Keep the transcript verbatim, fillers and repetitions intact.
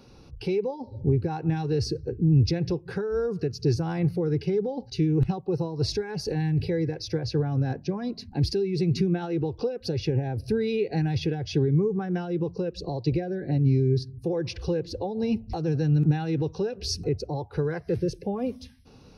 cable. We've got now this gentle curve that's designed for the cable to help with all the stress and carry that stress around that joint. I'm still using two malleable clips. I should have three, and I should actually remove my malleable clips altogether and use forged clips only. Other than the malleable clips, it's all correct at this point.